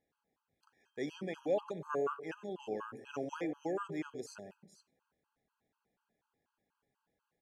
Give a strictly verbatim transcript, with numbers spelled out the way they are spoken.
that you may welcome hope in the Lord in a way worthy of the saints.